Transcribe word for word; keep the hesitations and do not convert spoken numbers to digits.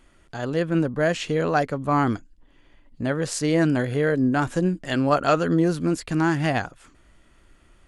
I live in the brush here like a varmint, never seeing nor hearing nothing, and what other amusements can I have?